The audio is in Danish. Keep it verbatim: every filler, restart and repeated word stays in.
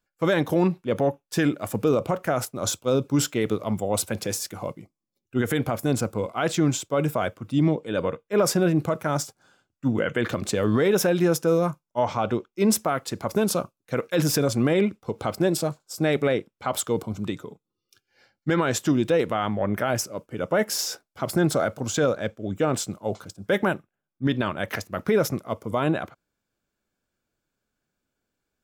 For hver en krone bliver brugt til at forbedre podcasten og sprede budskabet om vores fantastiske hobby. Du kan finde Papsnenser på iTunes, Spotify, Podimo eller hvor du ellers henter din podcast. Du er velkommen til at rate os alle de her steder, og har du indspark til Papsnenser, kan du altid sende os en mail på papsnenser bindestreg papskov punktum d k. Med mig i studiet i dag var Morten Geis og Peter Brix. Papsnenser er produceret af Bo Jørgensen og Christian Beckmann. Mit navn er Christian Bak Petersen, og på vegne af